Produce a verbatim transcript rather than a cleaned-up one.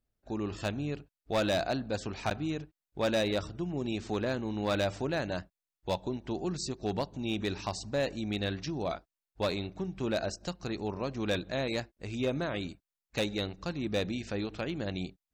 أكل الخمير ولا ألبس الحبير ولا يخدمني فلان ولا فلانة، وكنت ألصق بطني بالحصباء من الجوع، وإن كنت لأستقرئ الرجل الآية هي معي كي ينقلب بي فيطعمني،